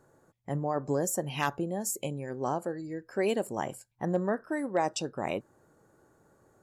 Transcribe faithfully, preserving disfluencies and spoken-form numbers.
and more bliss and happiness in your love or your creative life. And the Mercury retrograde